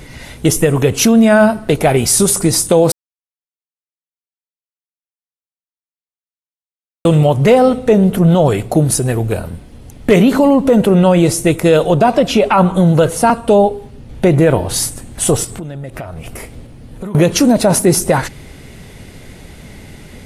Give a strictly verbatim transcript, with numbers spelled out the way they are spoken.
Este rugăciunea pe care Iisus Hristos este un model pentru noi cum să ne rugăm. Pericolul pentru noi este că odată ce am învățat-o pe de rost, să o spunem mecanic. Rugăciunea aceasta este așa.